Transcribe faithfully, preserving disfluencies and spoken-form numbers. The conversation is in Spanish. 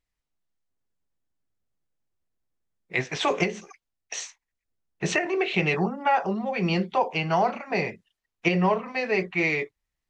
Es, eso es, es- ese anime generó una- un movimiento enorme, enorme de que